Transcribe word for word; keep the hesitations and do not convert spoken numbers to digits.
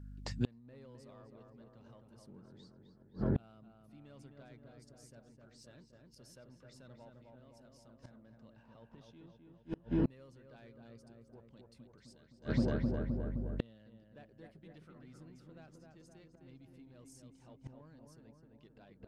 than males are with mental health disorders. Um, females are diagnosed at seven percent, so seven percent of all females have some kind of mental health issue. Males are diagnosed at four point two percent. And that, there could be different reasons for that statistic. Maybe females seek help more, and so they get diagnosed.